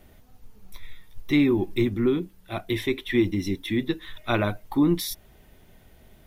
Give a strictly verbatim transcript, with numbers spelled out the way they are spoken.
Theo Eble a effectué des études à la Kunsthalle